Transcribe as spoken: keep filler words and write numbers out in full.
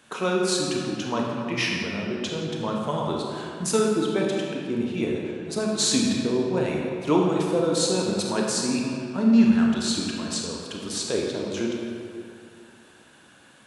clothes suitable to my condition when I returned to my father's, and so it was better to begin here, as I was soon to go away, that all my fellow servants might see I knew how to suit myself to the state I was reduced.